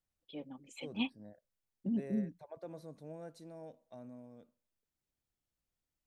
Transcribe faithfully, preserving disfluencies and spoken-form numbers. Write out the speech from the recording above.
牛のお店ね。そうですね。うんうで、ん。たまたまその友達の、あの